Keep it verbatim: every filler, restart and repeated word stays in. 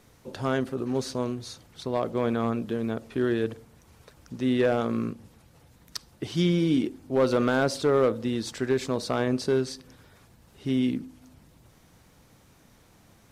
Time for the Muslims. There's a lot going on during that period. The um, he was a master of these traditional sciences. He